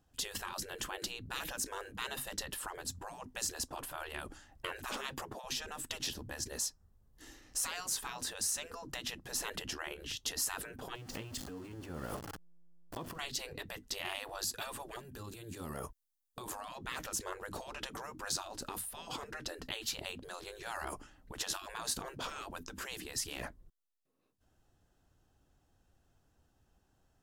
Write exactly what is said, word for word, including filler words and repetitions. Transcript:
two thousand twenty, Bertelsmann benefited from its broad business portfolio and the high proportion of digital business. Sales fell to a single-digit percentage range to seven point eight billion euro. Operating EBITDA was over one billion euro. Overall, Bertelsmann recorded a group result of four hundred eighty-eight million euro, which is almost on par with the previous year.